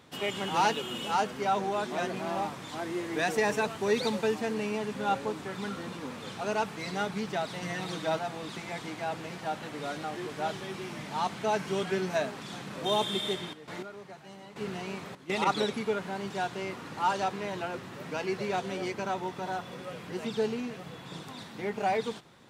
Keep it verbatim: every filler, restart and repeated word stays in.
आज आज क्या हुआ क्या नहीं हुआ, वैसे ऐसा कोई कंपल्शन नहीं है जिसमें आपको स्टेटमेंट देनी हो। अगर आप देना भी चाहते हैं, वो ज़्यादा बोलती है ठीक है, आप नहीं चाहते बिगाड़ना उसके साथ, आपका जो दिल है वो आप लिख के दीजिए। कई बार वो कहते हैं कि नहीं ये आप लड़की को रखना नहीं चाहते, आज आपने गाली दी, आपने ये करा वो करा, बेसिकली दे ट्राई टू